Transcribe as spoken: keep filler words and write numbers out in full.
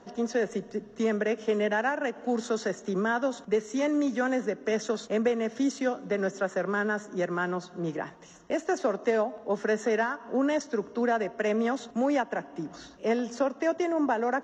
El quince de septiembre generará recursos estimados de cien millones de pesos en beneficio de nuestras hermanas y hermanos migrantes. Este sorteo ofrecerá una estructura de premios muy atractivos. El sorteo tiene un valor